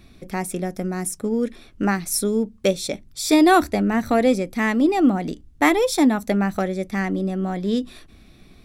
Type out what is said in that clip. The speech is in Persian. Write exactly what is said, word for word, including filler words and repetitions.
تحصیلات مذکور محسوب بشه. شناخت مخارج تأمین مالی. برای شناخت مخارج تأمین مالی